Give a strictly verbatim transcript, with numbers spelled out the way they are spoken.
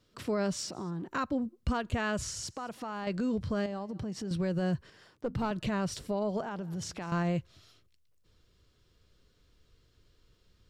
for us on Apple Podcasts, Spotify, Google Play, all the places where the, the podcasts fall out of the sky.